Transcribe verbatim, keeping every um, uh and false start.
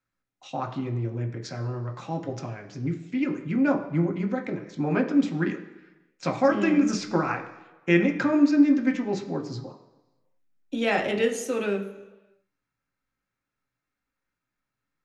hockey in the Olympics, I remember a couple times, and you feel it, you know, you, you recognize momentum's real. It's a hard mm. thing to describe, and it comes in individual sports as well. Yeah, it is sort of